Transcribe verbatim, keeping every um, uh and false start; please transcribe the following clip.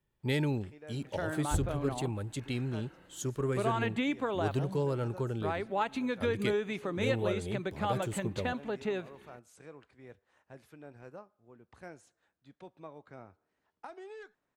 నేను ఈ ఆఫీస్ శుభ్రపరిచే మంచి టీంని, సూపర్వైజర్ని వదులుకోవాలనుకోవడం లేదు. నేను వాళ్ళని బాగా చూసుకుంటాను.